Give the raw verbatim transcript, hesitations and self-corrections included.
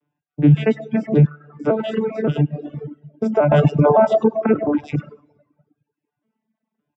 Більшість залишилися живі, стараючись на ласку прибульців.